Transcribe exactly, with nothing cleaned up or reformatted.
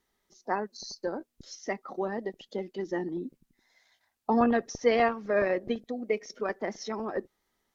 du stock qui s'accroît depuis quelques années. On observe des taux d'exploitation